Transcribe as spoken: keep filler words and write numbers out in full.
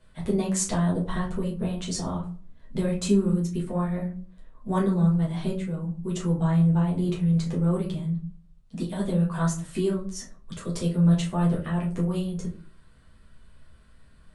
At the next stile the pathway branches off. There are two roads before her, one along by the hedgerow, which will by and by lead her into the road again, the other across the fields, which will take her much farther out of the way into